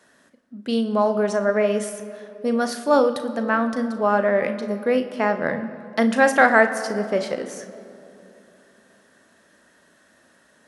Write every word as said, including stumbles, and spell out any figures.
Being Mulgars of a race, we must float with the mountain's water into the great cavern, and trust our hearts to the fishes.